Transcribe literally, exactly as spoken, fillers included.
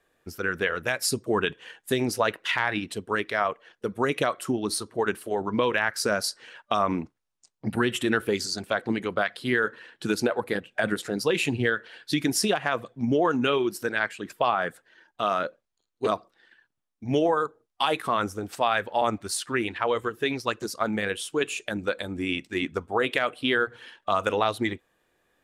that are there. That's supported. Things like Patty to break out. The breakout tool is supported for remote access, um, bridged interfaces. In fact, let me go back here to this network ad address translation here. So you can see I have more nodes than actually five. Uh, well, more icons than five on the screen. However, things like this unmanaged switch and the and the the, the breakout here uh, that allows me to